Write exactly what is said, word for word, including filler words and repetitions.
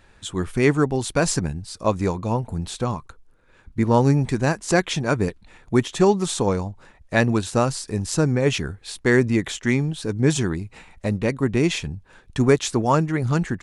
were favorable specimens of the Algonquin stock, belonging to that section of it which tilled the soil and was thus in some measure spared the extremes of misery and degradation to which the wandering hunter